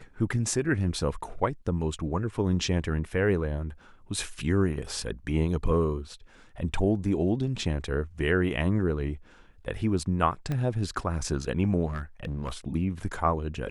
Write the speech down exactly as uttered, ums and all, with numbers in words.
who considered himself quite the most wonderful enchanter in Fairyland, was furious at being opposed, and told the old enchanter very angrily that he was not to have his classes any more and must leave the college at